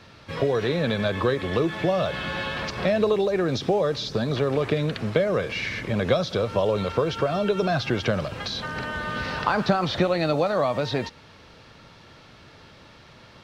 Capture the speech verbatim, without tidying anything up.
poured in in that great Luke flood. And a little later in sports, things are looking bearish in Augusta following the first round of the Masters tournament. I'm Tom Skilling in the Weather Office. It's